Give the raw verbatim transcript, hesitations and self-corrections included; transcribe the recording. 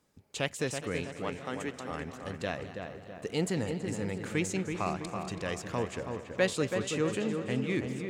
Check their screen one hundred times a day. The internet is an increasing part of today's culture, especially for children and youth.